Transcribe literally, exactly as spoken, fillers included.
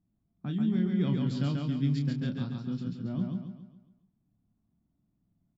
Are you wary of yourself giving standard answers as well?